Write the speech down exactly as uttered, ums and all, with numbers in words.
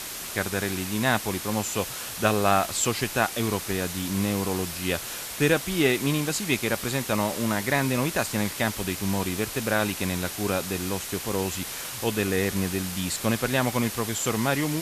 Cardarelli di Napoli, promosso dalla Società Europea di Neurologia. Terapie mini-invasive che rappresentano una grande novità sia nel campo dei tumori vertebrali che nella cura dell'osteoporosi o delle ernie del disco. Ne parliamo con il professor Mario Mu,